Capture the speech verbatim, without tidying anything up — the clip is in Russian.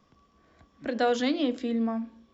продолжение фильма